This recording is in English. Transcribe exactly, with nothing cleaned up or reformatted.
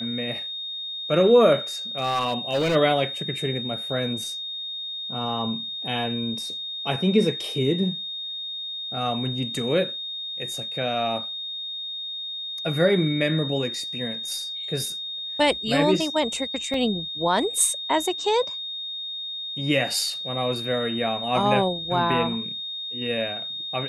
meh. But it worked. Um, I went around like trick-or-treating with my friends. Um, and I think as a kid, um, when you do it, it's like a, a very memorable experience. Because But you maybe only it's, went trick-or-treating once as a kid? yes, when I was very young, I've never Oh, wow. been, yeah, I've